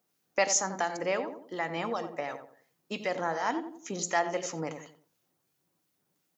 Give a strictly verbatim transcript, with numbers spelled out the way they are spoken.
Per Sant Andreu, la neu al peu, i per Nadal fins dalt del fumeral.